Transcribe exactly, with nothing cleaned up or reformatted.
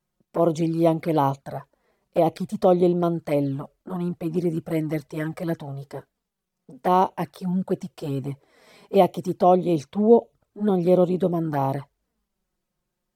porgigli anche l'altra, e a chi ti toglie il mantello non impedire di prenderti anche la tunica. Dà a chiunque ti chiede, e a chi ti toglie il tuo non glielo ridomandare.